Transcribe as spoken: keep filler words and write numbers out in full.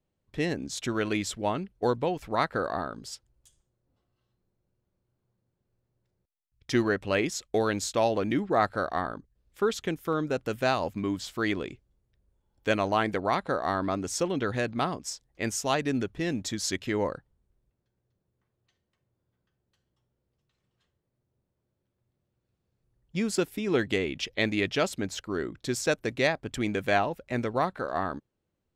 Pins to release one or both rocker arms. To replace or install a new rocker arm, first confirm that the valve moves freely. Then align the rocker arm on the cylinder head mounts and slide in the pin to secure. Use a feeler gauge and the adjustment screw to set the gap between the valve and the rocker arm.